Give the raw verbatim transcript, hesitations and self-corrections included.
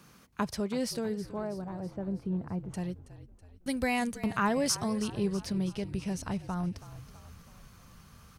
I've told you the story before. When I was seventeen, I decided to start a clothing brand, and I was only able to make it because I found